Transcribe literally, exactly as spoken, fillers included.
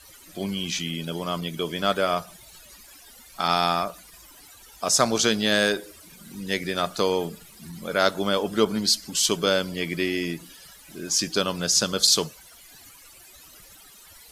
poníží, nebo nám někdo vynadá. A, a samozřejmě někdy na to reagujeme obdobným způsobem, někdy si to jenom neseme v sobě.